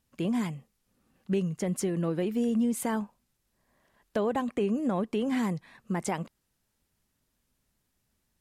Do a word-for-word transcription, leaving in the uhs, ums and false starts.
tiếng Hàn. Bình chần chừ nói với Vi như sau. Tớ đang tính nói tiếng Hàn mà chẳng...